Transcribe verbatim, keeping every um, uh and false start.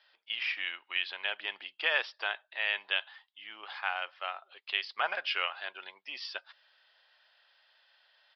issue with an Airbnb guest and you have a case manager handling this,